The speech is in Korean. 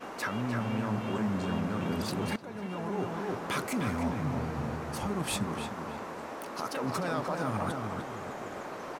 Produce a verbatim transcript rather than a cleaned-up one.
장량명, 오렌지영명 이런 식으로 색깔영명으로 바뀌네요. 서유럽식으로. 아까 우크라이나가 빠져나가라.